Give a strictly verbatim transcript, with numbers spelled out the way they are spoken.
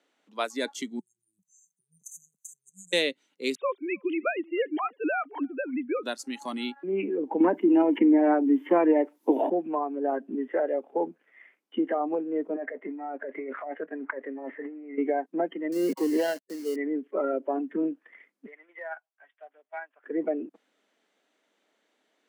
वज़ीयत چگونه درس میخوانی؟ حکومت اینا که میاد بسیار خوب معاملات بسیار خوب چی تعامل میکنه کتیما کتی خاصتا کتیما سلیم دیگه ما که نمی کلیات نمی پانتون نمی جا هشتاد و پنج تقریبا